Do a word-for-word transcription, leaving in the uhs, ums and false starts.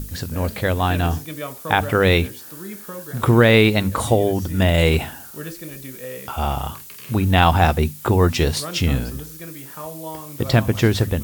of North Carolina after a gray and cold May. We're just going to do a. Uh, we now have a gorgeous June. The temperatures have been